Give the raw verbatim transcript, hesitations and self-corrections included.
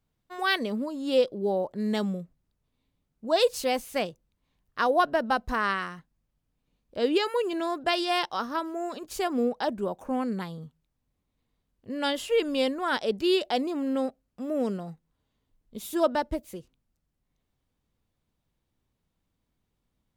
mmoa ne ho yie wɔ nna mu. Wei kyerɛ sɛ, awɔ bɛba paa. Ewiem nwunu bɛyɛ ɔha mu nkyɛmu aduɔkron nan. Nnɔnhwere mmienu a ɛdi anim no mu no, nsuo bɛpete.